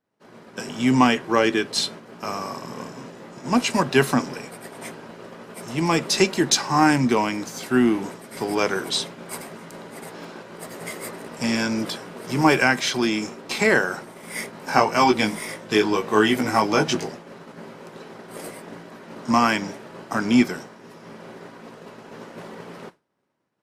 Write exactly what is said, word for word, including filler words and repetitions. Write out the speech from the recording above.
you might write it uh, much more differently. You might take your time going through the letters, and you might actually care how elegant they look or even how legible. Mine are neither.